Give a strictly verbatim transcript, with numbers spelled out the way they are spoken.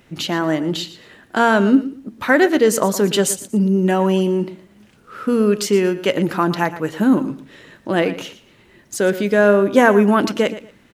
challenge. Um, part of it is also just knowing who to get in contact with whom. Like, so if you go, yeah, we want to get